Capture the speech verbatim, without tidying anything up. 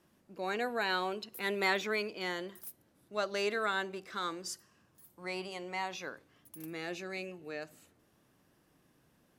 going around and measuring in what later on becomes radian measure, measuring with